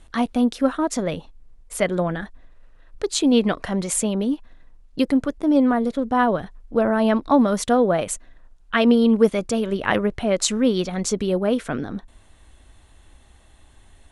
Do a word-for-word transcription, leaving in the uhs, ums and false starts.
"I thank you heartily," said Lorna, "but you need not come to see me. You can put them in my little bower, where I am almost always. I mean, whither daily I repair to read and to be away from them."